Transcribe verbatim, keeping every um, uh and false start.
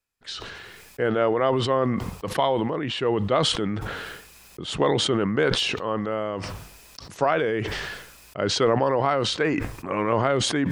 And uh, when I was on the Follow the Money show with Dustin, Swedelson, and Mitch on uh, Friday, I said, I'm on Ohio State, on Ohio State